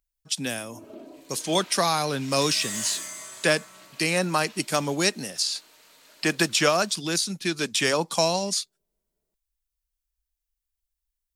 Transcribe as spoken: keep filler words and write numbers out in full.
know before trial in motions that Dan might become a witness? Did the judge listen to the jail calls?